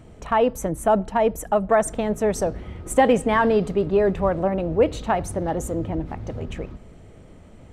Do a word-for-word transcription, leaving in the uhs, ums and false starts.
types and subtypes of breast cancer. So studies now need to be geared toward learning which types the medicine can effectively treat.